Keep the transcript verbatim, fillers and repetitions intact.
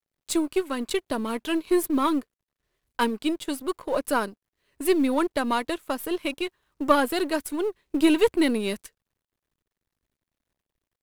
چونکہ وۄنۍ چھےٚ ٹماٹرن ہنٛز منٛگ، امہ کنۍ چھس بہٕ کھوژان ز میون ٹماٹر فصل ہیٚکہ بازر گژھوُن گِلوِتھ نِنہٕ یِتھ۔